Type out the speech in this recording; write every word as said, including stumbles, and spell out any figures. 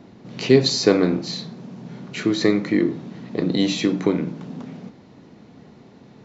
Keith Simmons Choo Seng Quee and Yee Siew Pun